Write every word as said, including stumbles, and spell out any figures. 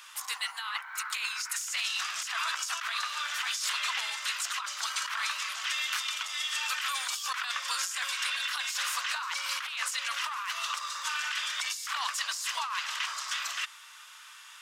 In the night, the gaze the same. Terror to reign. Price on your organs, clock on your brain. The blues remembers everything the country forgot. Hands in the rot. Slaughter in the SWAT.